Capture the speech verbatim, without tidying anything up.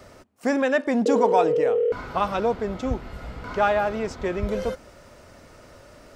फिर मैंने पिंचू को कॉल किया। हाँ हेलो पिंचू, क्या यार ये स्टीयरिंग व्हील तो